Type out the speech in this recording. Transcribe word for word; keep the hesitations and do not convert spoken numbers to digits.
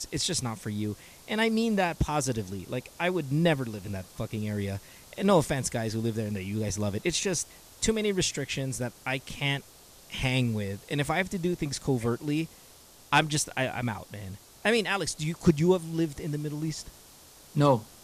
it's just not for you. And I mean that positively. Like, I would never live in that fucking area. And no offense, guys who live there and that you guys love it. It's just too many restrictions that I can't hang with. And if I have to do things covertly, I'm just, I, I'm out, man. I mean, Alex, do you could you have lived in the Middle East? No.